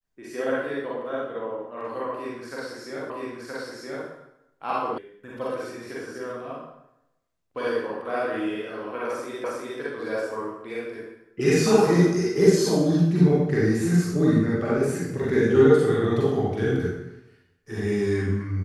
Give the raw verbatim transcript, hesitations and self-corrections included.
Y si ahora quiere comprar, pero a lo mejor no quiere iniciar sesión, no quiere iniciar sesión, ah, porque no importa si inicia sesión o no, puede comprar y a lo mejor la siguiente, la siguiente pues ya es por un cliente. Eso, e- e- eso último que dices, uy, me parece, porque yo lo experimentado con cliente. Eh,